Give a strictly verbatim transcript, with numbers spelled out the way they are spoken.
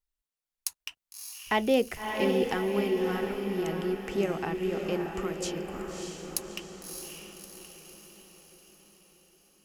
Adek ewi ang'wen mar mia gi piero ariyo en prochiko.